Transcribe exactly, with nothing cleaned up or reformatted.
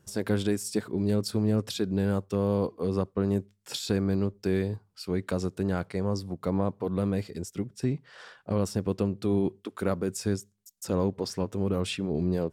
Vlastně každý z těch umělců měl tři dny na to zaplnit tři minuty svojí kazety nějakýma zvukama podle mých instrukcí a vlastně potom tu, tu krabici celou poslal tomu dalšímu umělci.